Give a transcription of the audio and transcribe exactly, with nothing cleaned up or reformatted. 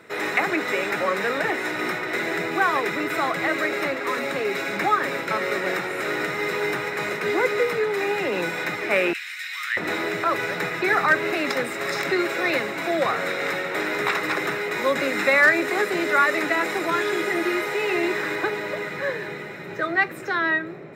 everything on the list. Well, we saw everything on page one of the list. What do you mean, page? Oh, here are pages two, three, and four. We'll be very busy driving back to Washington, D C Till next time.